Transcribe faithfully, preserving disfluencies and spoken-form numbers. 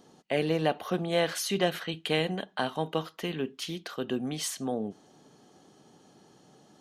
Elle est la première Sud-Africaine à remporter le titre de Miss Monde.